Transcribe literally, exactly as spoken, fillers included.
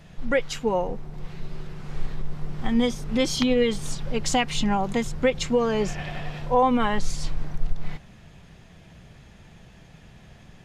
Britch wool. And this, this ewe is exceptional. This Britch wool is almost